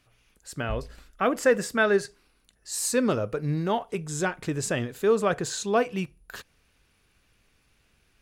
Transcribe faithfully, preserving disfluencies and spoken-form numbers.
smells. I would say the smell is similar, but not exactly the same. It feels like a slightly